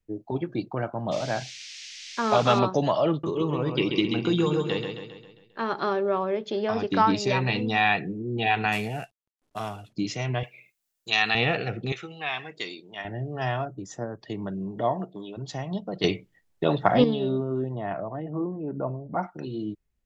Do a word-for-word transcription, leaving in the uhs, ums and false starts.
Cô giúp việc cô ra con mở đã. Ờ Ờ mà mà ờ cô mở luôn cửa luôn rồi đó chị, chị mình cứ vô thôi chị. ờ ờ rồi để chị vô Ờ chị chị coi chị xem vòng này, đi. nhà nhà này á, ờ chị xem đây. Nhà này á là ngay hướng Nam á chị, nhà này hướng Nam á thì sao thì mình đón được nhiều ánh sáng nhất á chị. Chứ không phải như Ừ. nhà ở mấy hướng như Đông Bắc gì